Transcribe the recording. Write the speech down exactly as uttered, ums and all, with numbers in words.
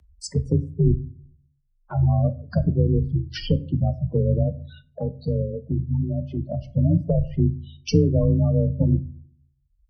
cesty. A kategórie sú všetky, dá sa povedať, od tých najmladších až po najstarších. Čo je zaujímavé, ten